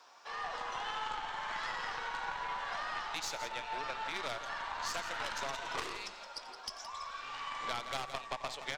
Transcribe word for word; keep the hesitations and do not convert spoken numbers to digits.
Di sa kanyang unang tira, second one's on the way. Gagapang papasok yan.